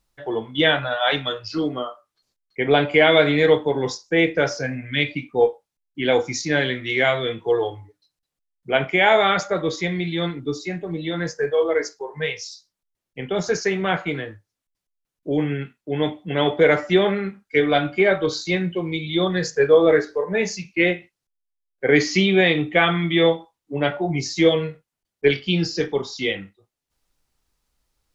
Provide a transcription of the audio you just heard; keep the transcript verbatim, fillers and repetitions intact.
colombiana, Ayman Juma, que blanqueaba dinero por los Zetas en México y la Oficina del Envigado en Colombia. Blanqueaba hasta doscientos millones de dólares por mes. Entonces se imaginen, un, uno, una operación que blanquea doscientos millones de dólares por mes y que recibe en cambio una comisión del quince por ciento.